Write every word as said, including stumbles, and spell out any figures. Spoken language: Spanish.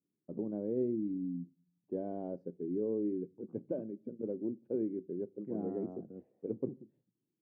mató una vez y ya se cedió y después te estaban echando la culpa de que te dio hasta el paracaídas. Claro. Pero por,